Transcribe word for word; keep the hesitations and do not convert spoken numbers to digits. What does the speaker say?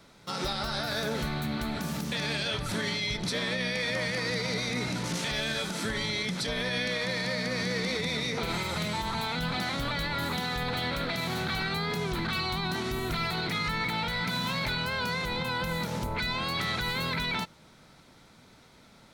Alive every day, every day.